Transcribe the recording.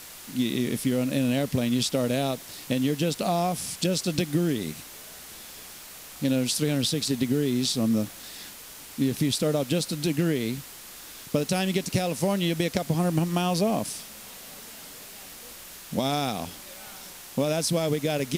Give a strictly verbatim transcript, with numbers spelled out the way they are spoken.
if you're in an airplane, you start out and you're just off just a degree. You know, there's three hundred sixty degrees on the, if you start off just a degree, by the time you get to California, you'll be a couple hundred miles off. Wow. Well, that's why we got to get